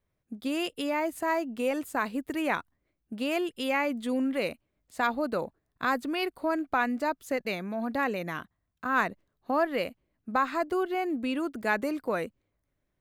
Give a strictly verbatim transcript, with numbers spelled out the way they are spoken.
ᱜᱮᱼᱮᱭᱟᱭ ᱥᱟᱭ ᱜᱮᱞ ᱥᱟᱹᱦᱤᱛ ᱨᱮᱭᱟᱜ ᱜᱮᱞ ᱮᱭᱟᱭ ᱡᱩᱱ ᱨᱮ ᱥᱟᱦᱚ ᱫᱚ ᱟᱡᱢᱮᱨ ᱠᱷᱚᱱ ᱯᱟᱧᱡᱟᱵᱽ ᱥᱮᱫ ᱮ ᱢᱚᱦᱰᱟ ᱞᱮᱱᱟ ᱟᱨ ᱦᱚᱨ ᱨᱮ ᱵᱟᱦᱟᱫᱩᱨ ᱨᱮᱱ ᱵᱤᱨᱩᱫᱷ ᱜᱟᱫᱮᱞ ᱠᱚᱭ